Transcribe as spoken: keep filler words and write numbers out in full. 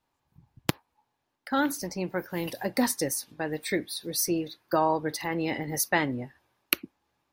Constantine proclaimed "Augustus" by the troops received Gaul, Britannia and Hispania.